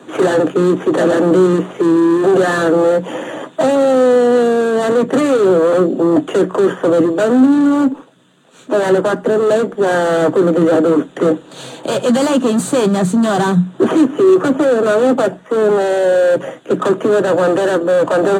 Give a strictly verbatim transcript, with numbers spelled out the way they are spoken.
srilankesi, thailandesi, indiane. E alle tre c'è il corso per i bambini e alle quattro e mezza quello degli adulti. E, ed è lei che insegna, signora? Sì, sì, questa è una mia passione che coltivo da quando ero, quando ero